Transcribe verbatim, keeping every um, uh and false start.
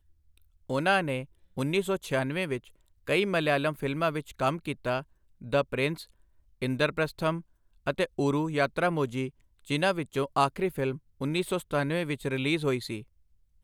ਉਨ੍ਹਾਂ ਨੇ ਉੱਨੀ ਸੌ ਛਿਆਨਵੇਂ ਵਿੱਚ ਕਈ ਮਲਿਆਲਮ ਫਿਲਮਾਂ ਵਿੱਚ ਕੰਮ ਕੀਤਾ, ਦ ਪ੍ਰਿੰਸ, ਇੰਦਰਪ੍ਰਸਥਮ ਅਤੇ ਓਰੂ ਯਾਤਰਾਮੋਝੀ, ਜਿਨ੍ਹਾਂ ਵਿੱਚੋਂ ਆਖਰੀ ਫਿਲਮ ਉੱਨੀ ਸੌ ਸਤੱਨਵੇਂ ਵਿੱਚ ਰਿਲੀਜ਼ ਹੋਈ ਸੀ।